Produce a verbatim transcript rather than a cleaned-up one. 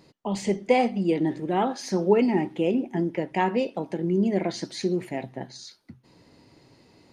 El setè dia natural següent a aquell en què acabe el termini de recepció d'ofertes.